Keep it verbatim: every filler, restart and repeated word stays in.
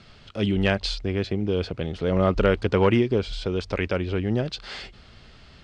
allunyats, diguéssim, de la península. Hi ha una altra categoria, que és la dels territoris allunyats,